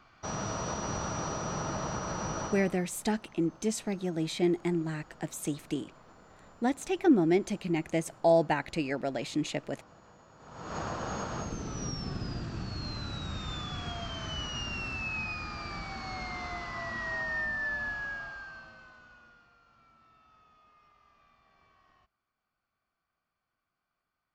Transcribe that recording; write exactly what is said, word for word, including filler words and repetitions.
where they're stuck in dysregulation and lack of safety. Let's take a moment to connect this all back to your relationship with